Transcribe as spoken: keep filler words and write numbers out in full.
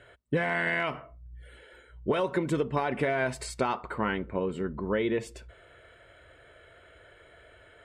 Yeah. Welcome to the podcast, Stop Crying Poser, greatest